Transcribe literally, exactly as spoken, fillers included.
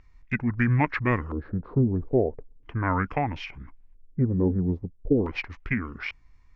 It would be much better if he truly thought to marry Coniston, even though he was the poorest of peers.